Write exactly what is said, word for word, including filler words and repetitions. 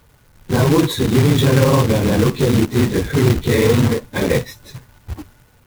La route se dirige alors vers la localité de Hurricane à l'est.